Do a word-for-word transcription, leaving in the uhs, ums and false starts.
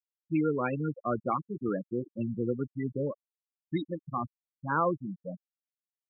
Clear aligners are doctor-directed and delivered to your door. Treatment costs thousands of dollars.